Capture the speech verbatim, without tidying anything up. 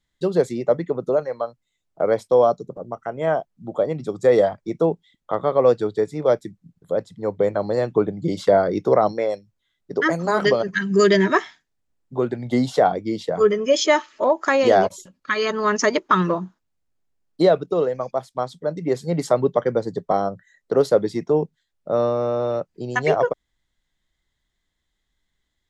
Jogja sih, tapi kebetulan emang resto atau tempat makannya bukanya di Jogja ya. Itu kakak kalau Jogja sih wajib wajib nyobain namanya Golden Geisha. Itu ramen. Itu ah, enak golden, banget. Golden apa? Golden Geisha, Geisha. Golden Geisha. Oh, kayak yes. kayak nuansa Jepang dong. Iya betul, emang pas masuk nanti biasanya disambut pakai bahasa Jepang. Terus habis itu uh, ininya apa?